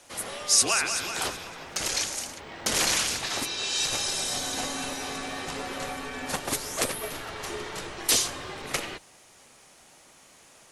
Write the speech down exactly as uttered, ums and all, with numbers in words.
Slap.